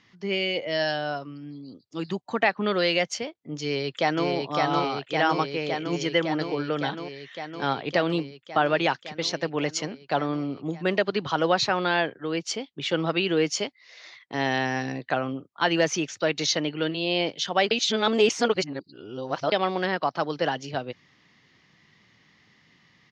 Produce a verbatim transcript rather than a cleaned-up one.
মধ্যে আম ওই দুঃখটা এখনো রয়ে গেছে যে কেন যে আ কেন এরা কেন আমাকে কেন নিজেদের কেন মনে করল না। কেন কেন আ এটা কেন উনি কেন বারবারই কেন আক্ষেপের সাথে কেন বলেছেন। কেন কারণ কেন মুভমেন্টটার প্রতি ভালোবাসা উনার রয়েছে, ভীষণভাবেই রয়েছে। অ্যা কারণ আদিবাসী এক্সপ্লয়টেশন এগুলো নিয়ে সবাই আমার মনে হয় কথা বলতে রাজি হবে।